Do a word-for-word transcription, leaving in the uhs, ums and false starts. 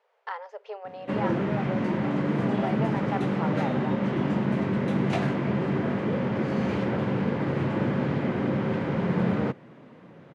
อ่านหนังสือพิมพ์วันนี้หรือยังไว้เรื่องนั้นกลายเป็นข่าวใหญ่แล้ว